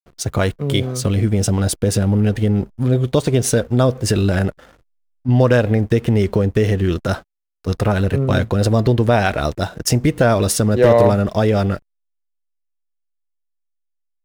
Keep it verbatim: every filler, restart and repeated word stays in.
se kaikki. Mm. Se oli hyvin semmoinen spesia. Mun jotenkin, tostakin se nautti silleen modernin tekniikoin tehdyltä tuo traileripaikkoon, mm. ja se vaan tuntui väärältä. Et siinä pitää olla semmoinen Joo. tietynlainen ajan